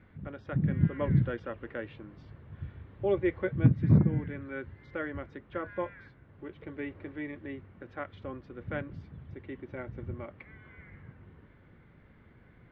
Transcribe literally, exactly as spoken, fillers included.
and a second for multi-dose applications. All of the equipment is stored in the Stereomatic jab box, which can be conveniently attached onto the fence to keep it out of the muck.